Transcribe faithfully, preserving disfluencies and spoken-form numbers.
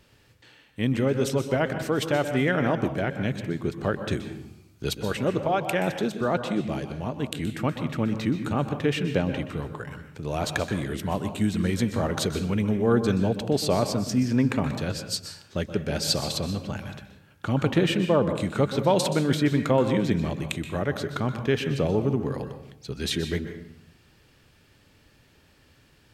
Enjoyed this look back at the first half of the year, and I'll be back next week with part two. This portion of the podcast is brought to you by the Motley Q twenty twenty-two Competition Bounty Program. For the last couple of years, Motley Q's amazing products have been winning awards in multiple sauce and seasoning contests, like the best sauce on the planet. Competition barbecue cooks have also been receiving calls using Motley Q products at competitions all over the world. So this year, big...